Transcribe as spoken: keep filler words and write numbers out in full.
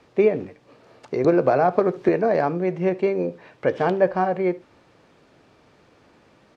තියෙන්නේ. ඒගොල්ලෝ බලාපොරොත්තු වෙනවා යම් විදිහකින් ප්‍රචණ්ඩකාරී